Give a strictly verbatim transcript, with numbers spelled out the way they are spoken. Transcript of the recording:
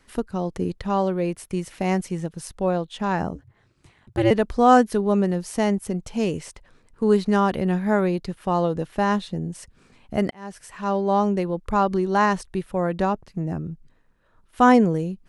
difficulty tolerates these fancies of a spoiled child, but it applauds a woman of sense and taste who is not in a hurry to follow the fashions, and asks how long they will probably last before adopting them. Finally,